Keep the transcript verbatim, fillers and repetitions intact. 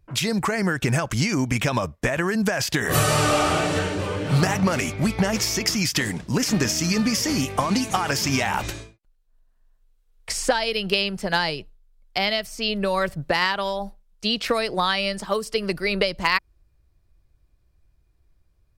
Jim Cramer can help you become a better investor. Mag Money, weeknights six Eastern. Listen to C N B C on the Odyssey app. Exciting game tonight. N F C North battle. Detroit Lions hosting the Green Bay Packers.